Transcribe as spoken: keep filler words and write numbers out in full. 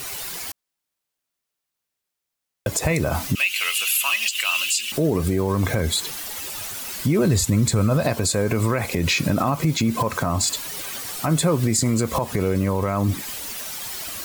A tailor, maker of the finest garments in all of the Aurum Coast. You are listening to another episode of Wreckage, an R P G podcast. I'm told these things are popular in your realm.